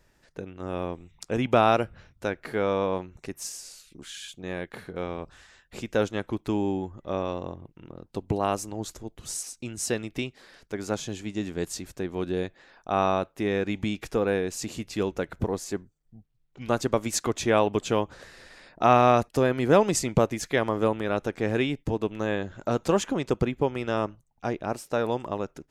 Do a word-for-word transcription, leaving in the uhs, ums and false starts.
ten uh, rybár, tak uh, keď už nejak uh, chytáš nejakú tú, uh, to bláznostvo, tú insanity, tak začneš vidieť veci v tej vode a tie ryby, ktoré si chytil, tak proste na teba vyskočia alebo čo. A to je mi veľmi sympatické, ja mám veľmi rád také hry, podobné. Uh, trošku mi to pripomína aj artstylom, ale t-